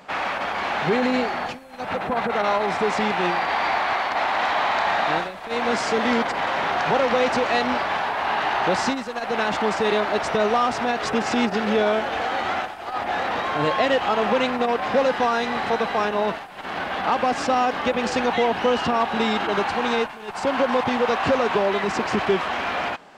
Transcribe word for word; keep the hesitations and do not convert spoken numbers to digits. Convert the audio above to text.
really chewing up the crocodiles this evening. And a famous salute. What a way to end the season at the National Stadium. It's their last match this season here. And they end it on a winning note, qualifying for the final. Abbas Saad giving Singapore a first half lead in the twenty-eighth minute. Sundramoorthy with a killer goal in the sixty-fifth.